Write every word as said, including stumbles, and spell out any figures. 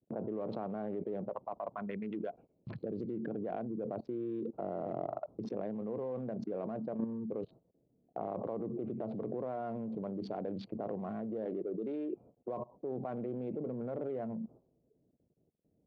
di luar sana gitu yang terpapar pandemi juga dari segi kerjaan juga pasti uh, istilahnya menurun dan segala macam, terus uh, produktivitas berkurang, cuman bisa ada di sekitar rumah aja gitu. Jadi waktu pandemi itu benar-benar yang